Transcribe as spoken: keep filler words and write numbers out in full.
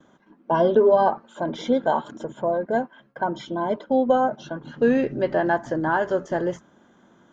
Baldur von Schirach zufolge kam Schneidhuber schon früh mit der nationalsozialistischen